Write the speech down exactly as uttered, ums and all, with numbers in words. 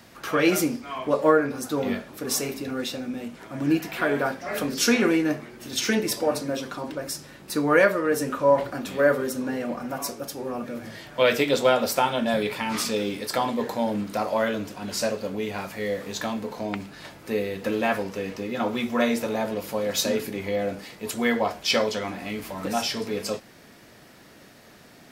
praising what Ireland has done yeah. for the safety in Irish M M A, and we need to carry that from the Three Arena to the Trinity Sports and Leisure Complex to wherever it is in Cork and to wherever it is in Mayo, and that's that's what we're all about here. Well, I think as well the standard now, you can say it's going to become that Ireland and the setup that we have here is going to become the the level, the, the you know we've raised the level of fire safety here, and it's where what shows are going to aim for, and yes. that should be it. So